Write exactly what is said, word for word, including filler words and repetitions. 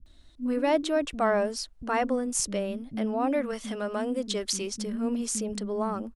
We read George Borrow's Bible in Spain and wandered with him among the gypsies to whom he seemed to belong.